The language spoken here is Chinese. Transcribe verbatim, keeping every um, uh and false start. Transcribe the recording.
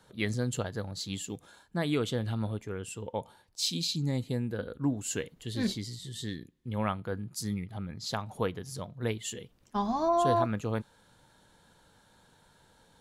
延伸出来这种习俗。那也有些人他们会觉得说，哦，七夕那天的露水，就是其实就是牛郎跟织女他们相会的这种泪水，哦，所以他们就会